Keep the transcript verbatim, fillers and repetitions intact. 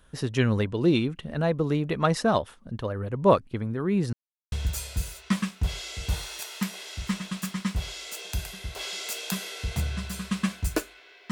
This is generally believed, and I believed it myself until I read a book giving the reason.